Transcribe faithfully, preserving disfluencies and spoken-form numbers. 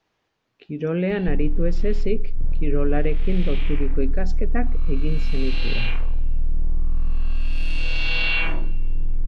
Kirolean aritu ez ezik, kirolarekin loturiko ikasketak egin zenituen.